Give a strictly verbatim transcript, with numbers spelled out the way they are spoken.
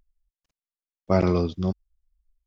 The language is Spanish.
Para los no